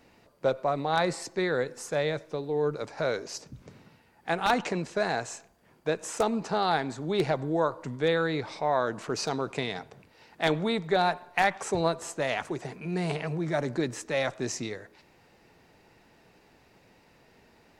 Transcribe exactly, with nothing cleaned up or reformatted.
but by my Spirit, saith the Lord of hosts. And I confess that sometimes we have worked very hard for summer camp. And we've got excellent staff. We think, man, we got a good staff this year.